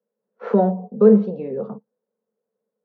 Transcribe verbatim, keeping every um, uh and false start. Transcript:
font bonne figure.